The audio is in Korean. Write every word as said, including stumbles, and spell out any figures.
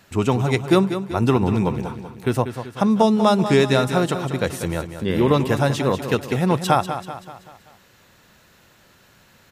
조정하게끔 만들어 놓는 겁니다. 그래서 한 번만 그에 대한 사회적 합의가 있으면 예. 이런 계산식을 어떻게 어떻게 해놓자.